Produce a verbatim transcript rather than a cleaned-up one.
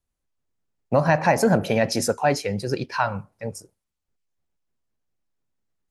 然后它它也是很便宜啊，几十块钱就是一趟这样子。